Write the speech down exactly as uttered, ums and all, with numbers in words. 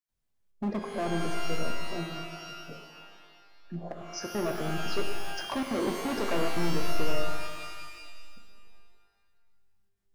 見たことあるんですけど、あのすごいなと思います。そこまで怒るとかはないんですけど、